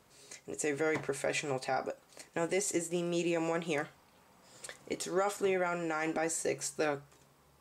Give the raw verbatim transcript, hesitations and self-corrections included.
And it's a very professional tablet. Now this is the medium one here. It's roughly around nine by six. The